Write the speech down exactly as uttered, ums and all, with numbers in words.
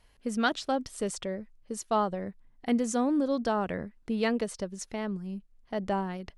his much-loved sister, his father, and his own little daughter, the youngest of his family, had died.